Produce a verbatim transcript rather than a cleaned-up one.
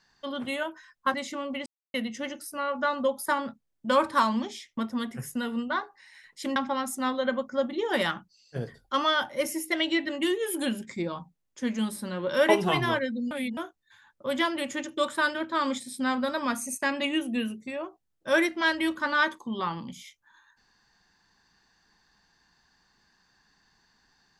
diyor. Arkadaşımın birisi dedi, çocuk sınavdan doksan dört almış matematik sınavından. Şimdiden falan sınavlara bakılabiliyor ya. Evet. Ama e, sisteme girdim diyor, yüz gözüküyor çocuğun sınavı. Öğretmeni Allah aradım diyor. Hocam diyor, çocuk doksan dört almıştı sınavdan ama sistemde yüz gözüküyor. Öğretmen diyor kanaat kullanmış.